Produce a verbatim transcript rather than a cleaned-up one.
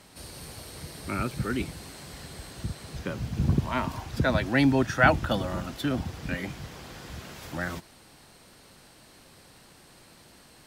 Wow, that's pretty. It's got, wow, it's got like rainbow trout color on it too. See? Brown.